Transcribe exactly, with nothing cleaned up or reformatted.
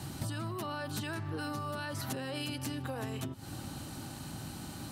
to watch your blue eyes fade to gray.